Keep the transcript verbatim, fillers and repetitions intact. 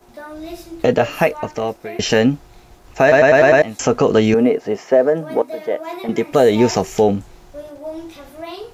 At the height of the operation, fire encircled the units with seven water jets and deployed the use of foam.